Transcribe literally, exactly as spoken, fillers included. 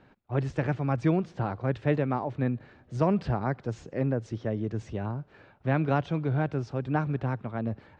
Heute ist der Reformationstag, heute fällt er mal auf einen Sonntag, das ändert sich ja jedes Jahr. Wir haben gerade schon gehört, dass es heute Nachmittag noch eine